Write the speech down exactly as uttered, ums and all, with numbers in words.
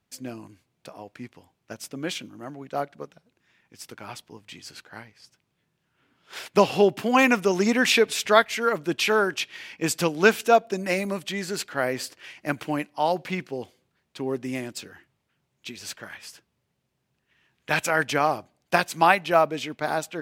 is known to all people. That's the mission. Remember we talked about that? It's the gospel of Jesus Christ. The whole point of the leadership structure of the church is to lift up the name of Jesus Christ and point all people toward the answer, Jesus Christ. That's our job. That's my job as your pastor.